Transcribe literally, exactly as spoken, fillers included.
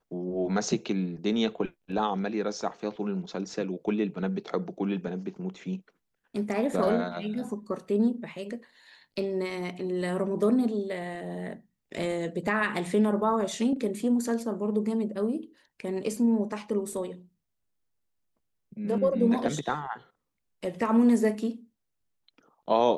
وماسك الدنيا كلها عمال يرزع فيها طول المسلسل، وكل البنات بتحبه، كل البنات بتموت فيه. انت ف عارف اقول لك حاجه فكرتني بحاجه، ان ال- رمضان ال- آه، بتاع ألفين وأربعة وعشرين كان فيه مسلسل برضو جامد قوي، كان اسمه تحت الوصاية. ده برضو م- ده كان ناقش بتاع بتاع منى زكي. اه